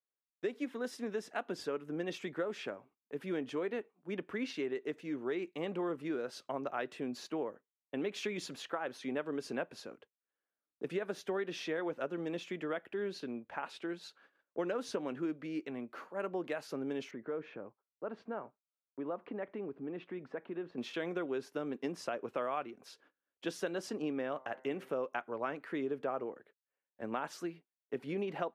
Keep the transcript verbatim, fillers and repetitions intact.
Thank you for listening to this episode of the Ministry Growth Show. If you enjoyed it, we'd appreciate it if you rate and or review us on the iTunes store. And make sure you subscribe so you never miss an episode. If you have a story to share with other ministry directors and pastors, or know someone who would be an incredible guest on the Ministry Growth Show, let us know. We love connecting with ministry executives and sharing their wisdom and insight with our audience. Just send us an email at info at reliant creative dot org. And lastly, if you need help